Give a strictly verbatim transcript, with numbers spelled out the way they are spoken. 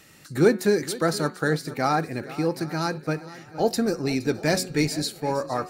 good to express our prayers to God and appeal to God, but ultimately the best basis for our